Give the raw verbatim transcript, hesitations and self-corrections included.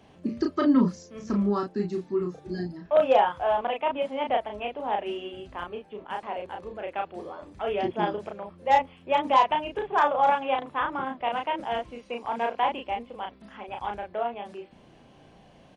itu penuh hmm. semua tujuh puluh vilanya. Oh ya, uh, mereka biasanya datangnya itu hari Kamis, Jumat, hari Minggu mereka pulang. Oh ya, gitu. Selalu penuh. Dan yang datang itu selalu orang yang sama, karena kan uh, sistem owner tadi kan cuma hanya owner doang yang bisa